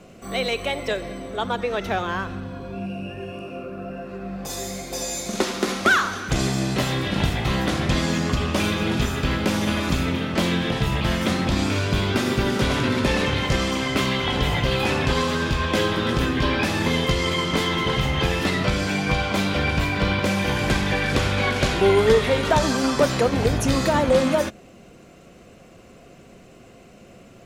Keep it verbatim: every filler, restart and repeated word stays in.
你你跟住諗下邊個唱啊？煤氣燈不敢映照街裏一